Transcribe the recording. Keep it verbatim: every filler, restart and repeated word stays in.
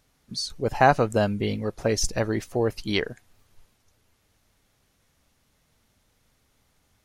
with half of them being replaced every fourth year.